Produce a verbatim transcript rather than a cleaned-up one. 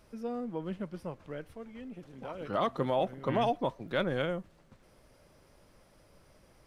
Wollen wir nicht noch bis nach Bradford gehen? Ich hätte ihn da ja, können wir auch, können wir auch machen. Gerne, ja, ja.